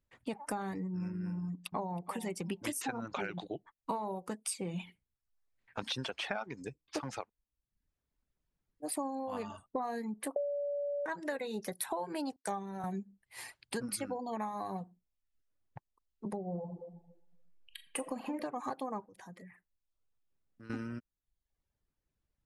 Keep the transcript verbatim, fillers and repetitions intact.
약간, 음, 어, 그래서 이제 밑에 밑에는 사람들, 갈구고? 어, 그치. 난 진짜 최악인데? 상사로. 그래서 아, 약간 쪽 사람들이 이제 처음이니까 음, 눈치 음. 보느라 뭐 조금 힘들어 하더라고, 다들. 음,